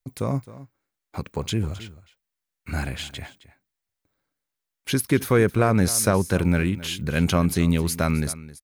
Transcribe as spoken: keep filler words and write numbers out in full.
To odpoczywasz. Nareszcie. Wszystkie twoje plany z Southern Ridge, dręczący i nieustanny